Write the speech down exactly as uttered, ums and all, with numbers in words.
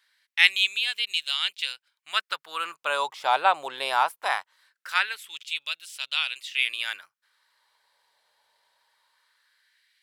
Anaemia दे निदान च महत्वपूर्ण प्रयोगशाला मूल्लें आस्तै ख'ल्ल सूचीबद्ध सधारण श्रेणियां न।